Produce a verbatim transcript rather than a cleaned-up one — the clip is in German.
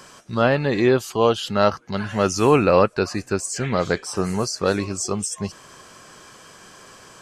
Meine Ehefrau schnarcht manchmal so laut, dass ich das Zimmer wechseln muss, weil ich es sonst nicht